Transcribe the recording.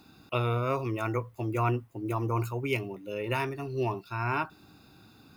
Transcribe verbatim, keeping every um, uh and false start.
เออ ผมยอนโด ผมยอน ผมยอมโดนเขาเหวี่ยงหมดเลยได้ ไม่ต้องห่วงครับ